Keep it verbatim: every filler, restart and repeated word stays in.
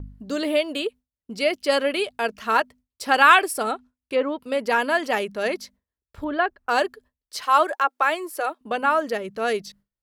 दुल्हेन्डी, जे चरड़ी अर्थात छराडसँ के रूपमे जानल जाइत अछि, फूलक अर्क, छाउर आ पानि सँ बनाओल जाइत अछि।